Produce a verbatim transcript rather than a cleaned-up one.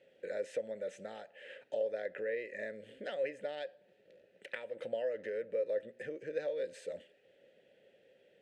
as someone that's not all that great. And no, he's not Alvin Kamara good, but like who, who the hell is? So.